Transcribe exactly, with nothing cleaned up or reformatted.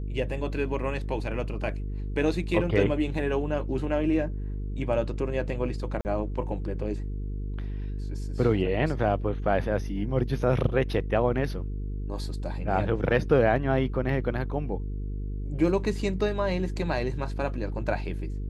y ya tengo tres borrones para usar el otro ataque. Pero si quiero, okay. entonces más bien genero una, uso una habilidad y para el otro turno ya tengo listo cargado por completo ese. Entonces, pero bien, es... o sea, pues parece así, Mauricio, estás recheteado en eso. No, eso está genial. Hace un resto de daño ahí con ese, con ese combo. Yo lo que siento de Mael es que Mael es más para pelear contra jefes.